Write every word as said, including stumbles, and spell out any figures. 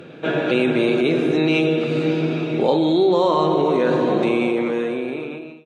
بإذنه والله يهدي